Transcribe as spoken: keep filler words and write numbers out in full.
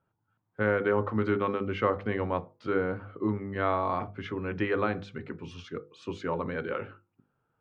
Det har kommit ut någon undersökning om att uh, unga personer delar inte så mycket på socia- sociala medier.